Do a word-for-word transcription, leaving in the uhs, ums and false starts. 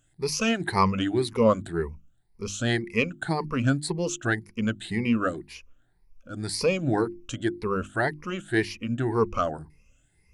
The same comedy was gone through, the same incomprehensible strength in a puny roach, and the same work to get the refractory fish into her power.